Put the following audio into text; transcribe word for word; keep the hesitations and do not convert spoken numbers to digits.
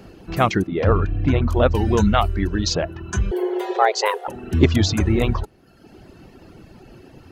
Counter the error, the ink level will not be reset. For example, if you see the ink